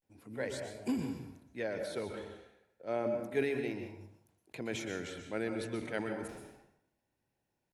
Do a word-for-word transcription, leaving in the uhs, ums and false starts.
From Great. Yeah, so um, good evening, Commissioners. My name is Luke Emery with